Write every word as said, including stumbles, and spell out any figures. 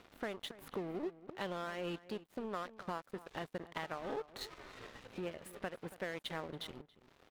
French school, and I did some night classes as an adult. Yes, but it was very challenging.